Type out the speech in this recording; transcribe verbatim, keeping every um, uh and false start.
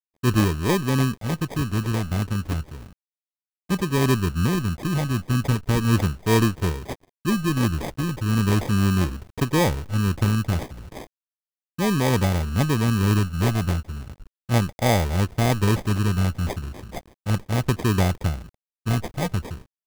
with the award-winning Aperture Digital Banking Platform. Integrated with more than two hundred fintech partners in forty ports, we give you the speed to innovation you need to grow and retain customers. Learn more about our number one rated mobile banking app and all our cloud-based digital banking solutions at aperture dot com. That's Aperture.